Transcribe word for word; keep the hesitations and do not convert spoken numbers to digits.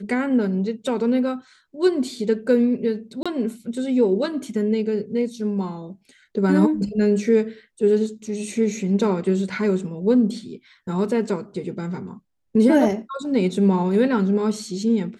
干了，你就找到那个问题的根，呃，问就是有问题的那个那只猫，对吧？然后你嗯，才能去就是就是去寻找就是它有什么问题，然后再找解决办法嘛。你现在都不知对。道是哪一只猫，因为两只猫习性也不